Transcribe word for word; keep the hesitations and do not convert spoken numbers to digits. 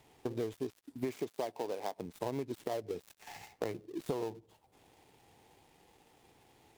there's this vicious cycle that happens. So let me describe this. Right? So